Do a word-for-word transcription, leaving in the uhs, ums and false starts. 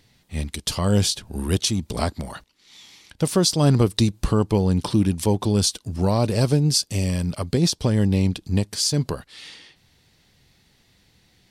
and guitarist Ritchie Blackmore. The first lineup of Deep Purple included vocalist Rod Evans and a bass player named Nick Simper.